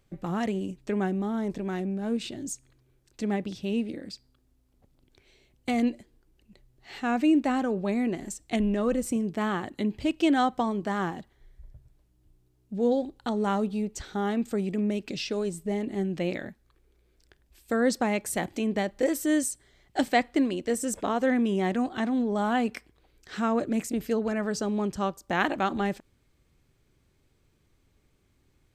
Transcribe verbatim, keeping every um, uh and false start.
body, through my mind, through my emotions, through my behaviors. And having that awareness and noticing that and picking up on that will allow you time for you to make a choice then and there. First, by accepting that this is affecting me, this is bothering me. I don't I don't like how it makes me feel whenever someone talks bad about my